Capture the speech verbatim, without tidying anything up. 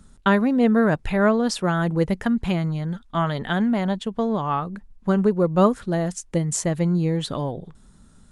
I remember a perilous ride with a companion on an unmanageable log when we were both less than seven years old.